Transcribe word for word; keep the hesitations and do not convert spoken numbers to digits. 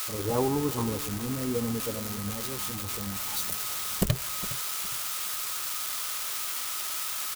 Fregeu-los amb la tonyina i una mica de maionesa si no feu una pasta.